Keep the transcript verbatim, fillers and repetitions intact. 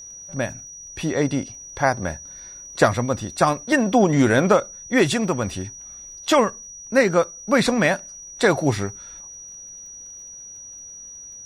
P A D Padman 讲什么问题？讲印度女人的月经的问题，就是那个卫生棉这个故事。